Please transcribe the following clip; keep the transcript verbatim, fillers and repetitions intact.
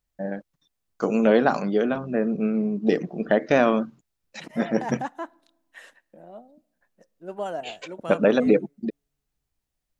Ờ, cũng nới lỏng dữ lắm nên ừ, điểm cũng khá cao. Đó, lúc đó là lúc mà Đợt đấy là điểm, bị